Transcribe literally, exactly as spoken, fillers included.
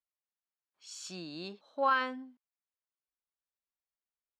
喜欢